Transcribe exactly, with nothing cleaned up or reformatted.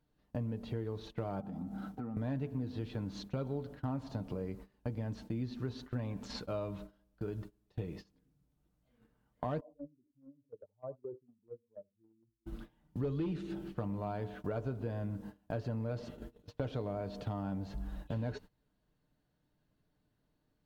and material striving. The Romantic musicians struggled constantly against these restraints of good taste. Art then became for the hard-working bourgeoisie relief from life rather than, as in less specialized times, an ex-